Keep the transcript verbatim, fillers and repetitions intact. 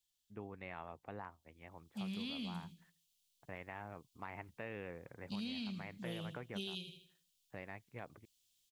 ดูแนวแบบฝรั่งอะไรเงี้ยผมชอือบดูแบบว่ามอะไรนะแบบ My Hunter อะไรพอืวกเนี้ยมครับ My เออ Hunter มันก็เกี่ยวดีกับอะไรนะเกี่ยวกับ